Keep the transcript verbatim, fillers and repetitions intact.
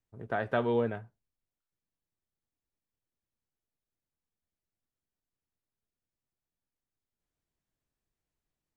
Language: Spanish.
Está, está muy buena.